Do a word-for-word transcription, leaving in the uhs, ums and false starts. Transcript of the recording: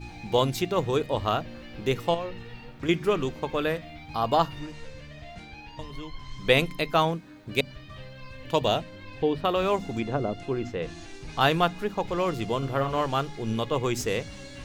বঞ্চিত হৈ অহা দেশৰ দৰিদ্ৰ লোকসকলে আৱাস সংযোগ, বেংক একাউণ্ট অথবা শৌচালয়ৰ সুবিধা লাভ কৰিছে। আই মাতৃসকলৰ জীৱন ধাৰণৰ মান উন্নত হৈছে।